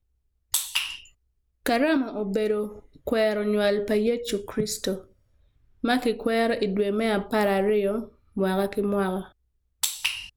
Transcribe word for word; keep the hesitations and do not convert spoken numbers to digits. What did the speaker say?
Karama obedo kwero nywal pa Yecu Kristo ma kikwero i dwe me apar aryo mwaka ki mwaka.